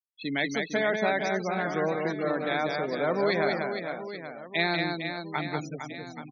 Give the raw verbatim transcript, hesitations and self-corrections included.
She makes us pay our taxes on our groceries or our gas or whatever we have. And I'm just